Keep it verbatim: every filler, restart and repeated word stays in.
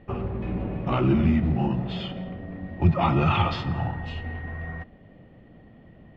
Alle lieben uns und alle hassen uns.